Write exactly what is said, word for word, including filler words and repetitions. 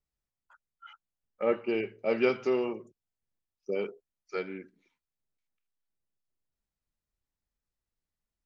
Ok, à bientôt. Sa- Salut.